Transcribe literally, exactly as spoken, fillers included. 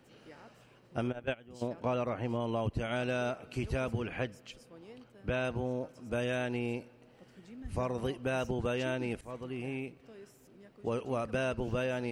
أما بعد، قال رحمه الله تعالى: كتاب الحج. باب بيان فرض باب بيان فضله وباب بيان